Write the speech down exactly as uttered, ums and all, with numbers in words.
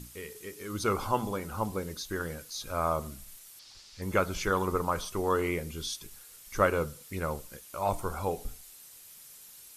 it, it was a humbling, humbling experience. Um, and got to share a little bit of my story and just try to, you know, offer hope